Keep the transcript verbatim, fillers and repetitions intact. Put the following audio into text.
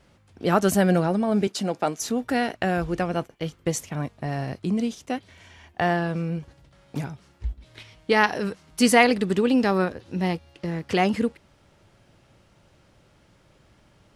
Ja, daar zijn we nog allemaal een beetje op aan het zoeken, uh, hoe dat we dat echt best gaan uh, inrichten. Um, ja. ja, het is eigenlijk de bedoeling dat we met uh, kleingroep